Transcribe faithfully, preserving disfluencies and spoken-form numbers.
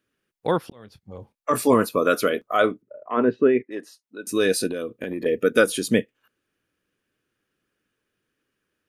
Or Florence Poe. Or Florence Poe, that's right. I honestly, it's it's Léa Seydoux any day, but that's just me.